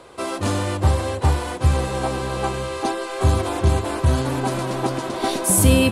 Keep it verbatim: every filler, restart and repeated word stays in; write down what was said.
C'est